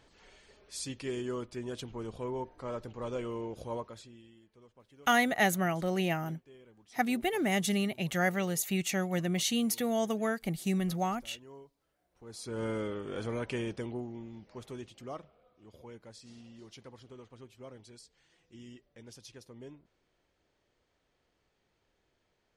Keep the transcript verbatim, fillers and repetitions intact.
I'm Esmeralda Leon. Have you been imagining a driverless future where the machines do all the work and humans watch?